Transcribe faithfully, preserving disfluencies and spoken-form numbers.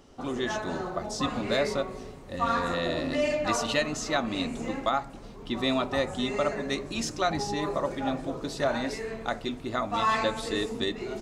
No gestor participam dessa, é, desse gerenciamento do parque, que venham até aqui para poder esclarecer para a opinião pública cearense aquilo que realmente deve ser feito